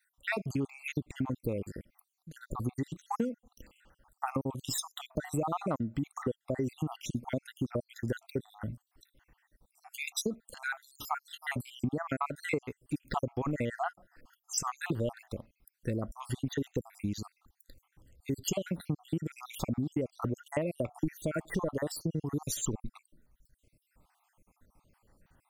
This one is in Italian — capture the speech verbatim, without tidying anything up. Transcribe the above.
aggiunti piemontese. Dalla provvidenza hanno vissuto in paesana, un piccolo paesino a cinquanta chilometri da Torino. Invece, la famiglia di mia madre, il Carbonera, sono del Veneto, della provincia di Treviso. E c'è anche un libro di famiglia Carbonera da cui faccio adesso un riassunto.